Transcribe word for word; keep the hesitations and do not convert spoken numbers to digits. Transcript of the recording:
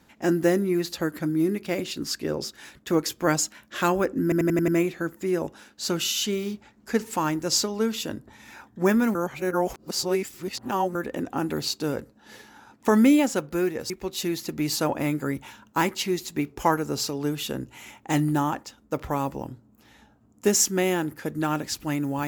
and then used her communication skills to express how it made her feel so she could find the solution. Women were heard and understood. For me as a Buddhist, people choose to be so angry. I choose to be part of the solution and not the problem. This man could not explain why